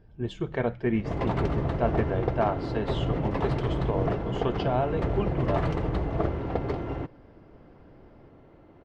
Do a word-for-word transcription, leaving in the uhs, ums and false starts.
Le sue caratteristiche dettate da età, sesso, contesto storico, sociale, culturale.